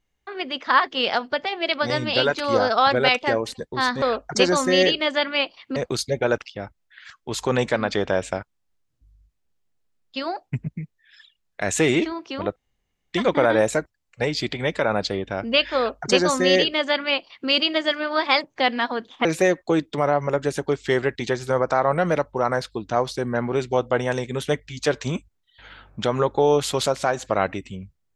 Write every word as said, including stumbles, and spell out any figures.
में दिखा के अब पता है मेरे बगल नहीं, में एक गलत जो किया, और गलत बैठा। किया उसने हाँ उसने तो अच्छा देखो जैसे मेरी नजर में। ए, उसने गलत किया, उसको नहीं करना चाहिए था ऐसा। क्यों? ऐसे ही, क्यों क्यों? मतलब चीटिंग को करा रहे ऐसा, नहीं चीटिंग नहीं कराना चाहिए था। देखो अच्छा देखो जैसे मेरी नजर में, मेरी नजर में वो हेल्प करना होता है। जैसे कोई तुम्हारा मतलब जैसे कोई फेवरेट टीचर, जैसे मैं बता रहा हूँ ना, मेरा पुराना स्कूल था, उससे मेमोरीज बहुत बढ़िया, लेकिन उसमें एक टीचर थी जो हम लोग को सोशल साइंस पढ़ाती थी।